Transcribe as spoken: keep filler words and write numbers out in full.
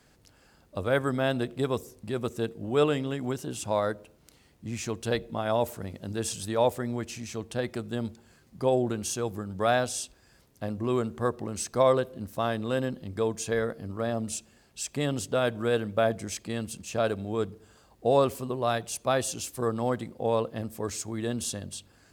Of every man that giveth, giveth it willingly with his heart, ye shall take my offering. And this is the offering which ye shall take of them, gold and silver and brass, and blue and purple and scarlet, and fine linen, and goat's hair, and rams' skins dyed red, and badger skins, and shittim wood, oil for the light, spices for anointing oil, and for sweet incense.